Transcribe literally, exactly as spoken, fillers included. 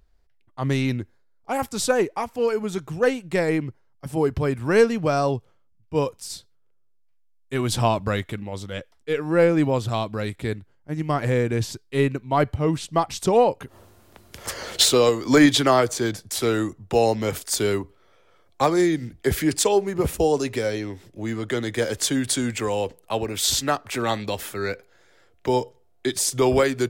I mean, I have to say, I thought it was a great game. I thought he played really well, but it was heartbreaking, wasn't it? It really was heartbreaking. And you might hear this in my post-match talk. So, Leeds United two, Bournemouth two. I mean, if you told me before the game we were going to get a two two draw, I would have snapped your hand off for it. But it's the way the